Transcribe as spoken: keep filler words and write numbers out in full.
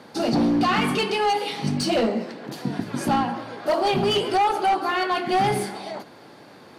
Switch. Guys can do it too. Slide. But when we girls go grind like this,